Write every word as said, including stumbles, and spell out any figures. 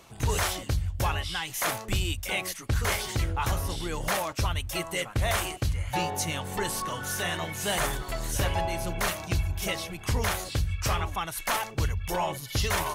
Pushing, wallet nice and big, extra cushion. I hustle real hard trying to get that pay. V-Town, Frisco, San Jose. Seven days a week you can catch me cruising, trying to find a spot where the bras are choosing.